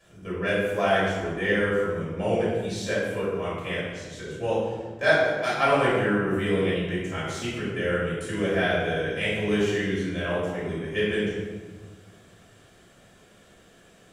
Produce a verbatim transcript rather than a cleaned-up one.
The red flags were there from the moment he set foot on campus. He says, well, that I don't think you're revealing any big-time secret there. I mean, Tua had the ankle issues and then ultimately the hip injury.